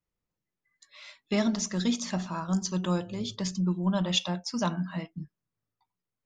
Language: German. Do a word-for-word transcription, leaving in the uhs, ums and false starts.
Während des Gerichtsverfahrens wird deutlich, dass die Bewohner der Stadt zusammenhalten.